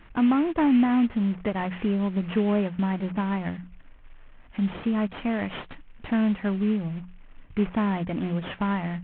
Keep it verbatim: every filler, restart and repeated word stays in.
Among thy mountains did I feel the joy of my desire, and she I cherished turned her wheel beside an English fire.